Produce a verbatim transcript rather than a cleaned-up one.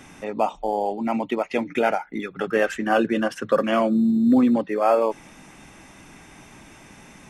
eh, bajo una motivación clara. Y yo creo que al final viene a este torneo muy motivado.